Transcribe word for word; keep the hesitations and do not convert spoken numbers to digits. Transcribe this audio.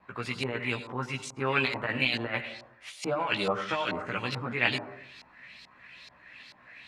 per così dire, di opposizione Daniele Scioli o Scioli, se lo vogliamo dire lì.